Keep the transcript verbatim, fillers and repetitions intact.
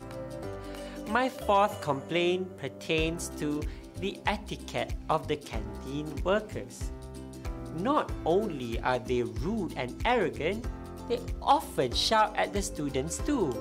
My fourth complaint pertains to the etiquette of the canteen workers. Not only are they rude and arrogant, they often shout at the students too.